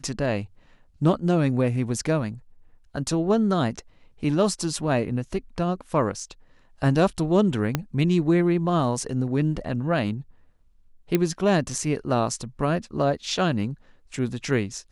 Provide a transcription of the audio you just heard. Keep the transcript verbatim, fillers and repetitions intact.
today, not knowing where he was going, until one night he lost his way in a thick dark forest, and after wandering many weary miles in the wind and rain, he was glad to see at last a bright light shining through the trees.